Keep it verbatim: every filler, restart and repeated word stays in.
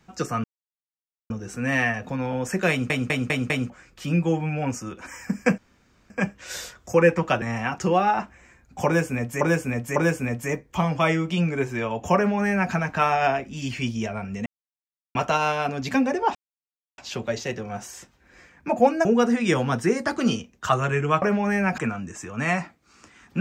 ッチョさんのですね、この世界に、世界に、世界に、世界に、キングオブモンス。これとかね、あとは、これですね、これですね、これですね、絶版ファイブキングですよ。これもね、なかなかいいフィギュアなんでね。また、あの、時間があれば、紹介したいと思います。まあ、こんな大型フィギュアを、まあ、贅沢に飾れるわけもね、なくなんですよね。